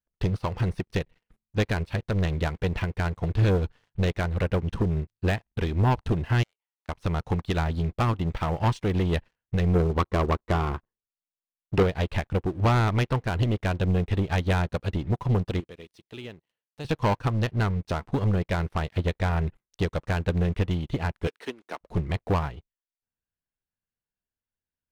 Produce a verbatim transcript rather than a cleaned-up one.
ถึง สองพันสิบเจ็ด ด้วยการใช้ตำแหน่งอย่างเป็นทางการของเธอในการระดมทุนและหรือมอบทุนให้กับสมาคมกีฬายิงเป้าดินเผาออสเตรเลียในเมืองวากาวากาโดย ไอ แคค ระบุว่าไม่ต้องการให้มีการดำเนินคดีอาญากับอดีตมุขมนตรีเปเรจิเกลียนแต่จะขอคำแนะนำจากผู้อำนวยการฝ่ายอัยการเกี่ยวกับการดำเนินคดีที่อาจเกิดขึ้นกับคุณแม็กไกวร์